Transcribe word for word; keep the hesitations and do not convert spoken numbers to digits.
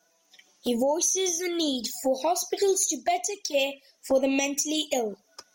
He voices the need for hospitals to better care for the mentally ill.